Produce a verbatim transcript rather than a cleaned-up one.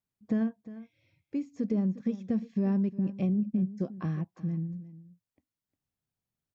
bis zu deren trichterförmigen Enden zu atmen.